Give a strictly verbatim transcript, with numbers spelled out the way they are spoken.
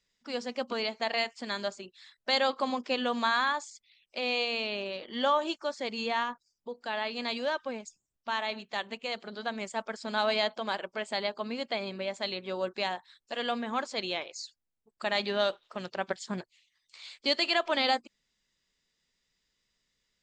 yo sé que podría estar reaccionando así, pero como que lo más eh, lógico sería buscar a alguien ayuda, pues para evitar de que de pronto también esa persona vaya a tomar represalia conmigo y también vaya a salir yo golpeada. Pero lo mejor sería eso, buscar ayuda con otra persona. Yo te quiero poner a ti